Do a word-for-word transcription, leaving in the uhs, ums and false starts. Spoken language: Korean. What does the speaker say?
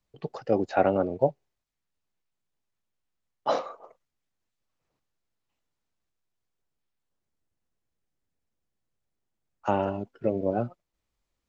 똑똑하다고 자랑하는 거? 아, 그런 거야?